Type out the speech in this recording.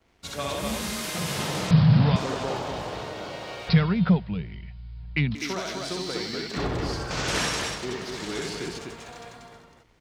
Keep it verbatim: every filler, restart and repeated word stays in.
Terry Copley in Transylvania. It's twisted.